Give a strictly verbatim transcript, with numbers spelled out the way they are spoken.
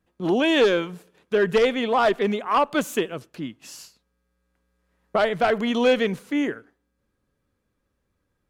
live their daily life in the opposite of peace. Right? In fact, we live in fear.